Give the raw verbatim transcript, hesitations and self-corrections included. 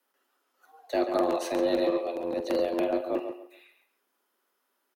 Cyakora Musenyeri Mbaneneke yemera ko